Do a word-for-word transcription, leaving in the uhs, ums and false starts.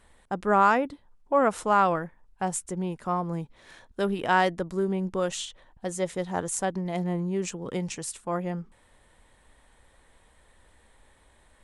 "A bride or a flower?" asked Demi calmly, though he eyed the blooming bush as if it had a sudden and unusual interest for him.